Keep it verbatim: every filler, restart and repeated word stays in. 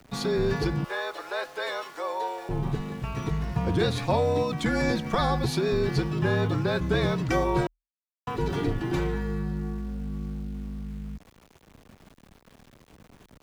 And never let them go. Just hold to his promises and never let them go.